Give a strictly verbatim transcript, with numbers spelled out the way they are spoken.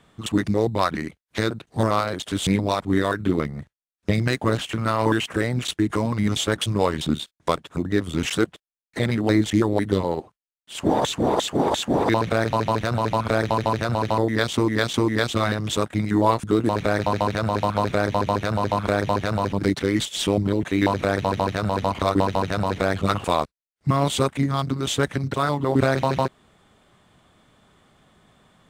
with no body, head, or eyes to see what we are doing. They may question our strange Speakonian sex noises, but who gives a shit? Anyways, here we go. Swa swa swa swa. Oh yes, oh yes, oh yes, I am sucking you off good. They taste so milky. Now sucking onto the second dildo.